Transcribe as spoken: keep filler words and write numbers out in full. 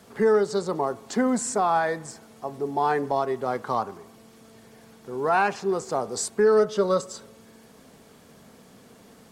Empiricism are two sides of the mind-body dichotomy. The rationalists are the spiritualists,